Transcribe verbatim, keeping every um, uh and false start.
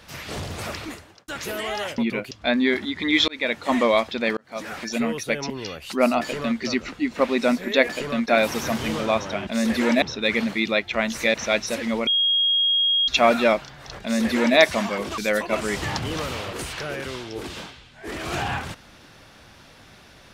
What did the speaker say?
And you you can usually get a combo after they recover, because they don't expect to run up at them, because you've, you've probably done projectiles or something the last time, and then do an air, so they're going to be like trying to get sidestepping or whatever. Charge up, and then do an air combo for their recovery.